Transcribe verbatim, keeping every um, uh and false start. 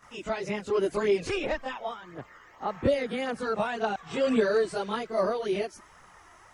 He tries answer with a three, and she hit that one. A big answer by the juniors. Uh, Micah Hurley hits